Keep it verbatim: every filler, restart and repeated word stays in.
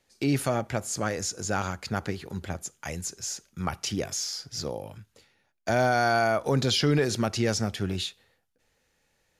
Eva, Platz zwei ist Sarah Knappig und Platz eins ist Matthias. So. Äh, und das Schöne ist, Matthias natürlich